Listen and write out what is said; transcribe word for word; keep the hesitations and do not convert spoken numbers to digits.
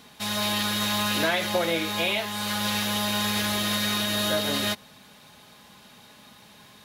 nine point eight amps, seven